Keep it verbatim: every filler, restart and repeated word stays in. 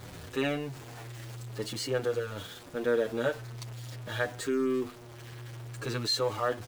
pin that you see under the under that nut. I had to, because it was so hard